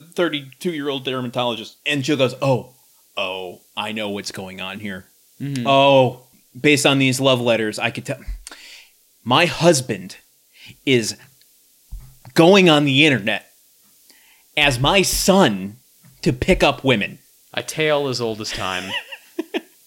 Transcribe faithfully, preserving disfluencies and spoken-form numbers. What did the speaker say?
thirty-two-year-old dermatologist. And Jill goes, oh, oh, I know what's going on here. Mm-hmm. Oh, based on these love letters, I could tell. My husband is going on the internet as my son to pick up women. A tale as old as time.